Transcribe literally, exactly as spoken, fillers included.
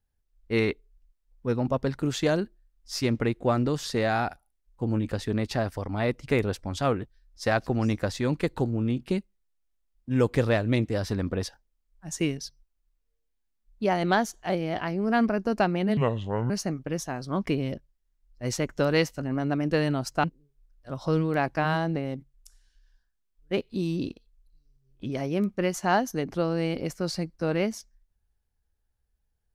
eh, juega un papel crucial siempre y cuando sea comunicación hecha de forma ética y responsable, sea comunicación que comunique lo que realmente hace la empresa. Así es. Y además eh, hay un gran reto también en las empresas, ¿no? Que hay sectores tremendamente denostados, el ojo del huracán, de, de, y, y hay empresas dentro de estos sectores